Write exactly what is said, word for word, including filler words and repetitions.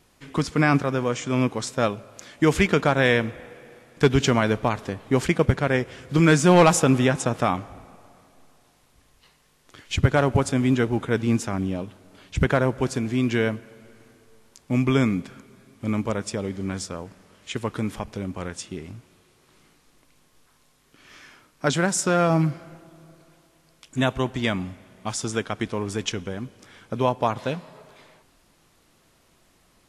Cum spunea într-adevăr și domnul Costel, e o frică care te duce mai departe. E o frică pe care Dumnezeu o lasă în viața ta și pe care o poți învinge cu credința în El și pe care o poți învinge umblând în împărăția lui Dumnezeu și făcând faptele împărăției. Aș vrea să ne apropiem astăzi de capitolul zece b, a doua parte.